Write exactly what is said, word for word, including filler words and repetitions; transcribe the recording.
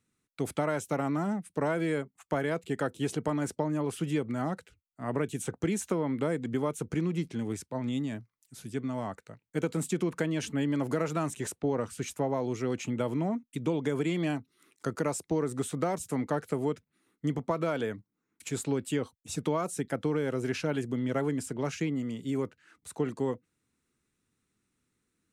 то вторая сторона вправе в порядке, как если бы она исполняла судебный акт, обратиться к приставам, да, и добиваться принудительного исполнения судебного акта. Этот институт, конечно, именно в гражданских спорах существовал уже очень давно, и долгое время как раз споры с государством как-то вот не попадали в число тех ситуаций, которые разрешались бы мировыми соглашениями. И вот поскольку